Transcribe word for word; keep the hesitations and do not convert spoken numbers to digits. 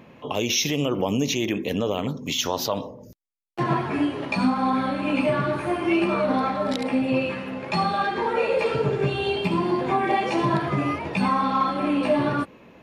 ഐശ്വര്യങ്ങൾ വന്നു ചേരും എന്നതാണ് വിശ്വാസം.